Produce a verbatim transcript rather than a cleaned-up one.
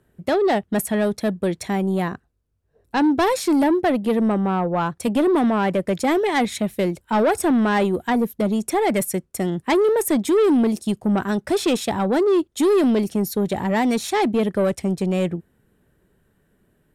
daular masarautar Birtaniya. An ba shi lambar girmamawa ta girmamawa daga Jami'ar Sheffield a watan Mayu alif ɗari tara da sittin. An yi masa juyin mulki kuma an kashe shi a wani juyin mulkin soja a ranar sha biyar ga watan Janairu.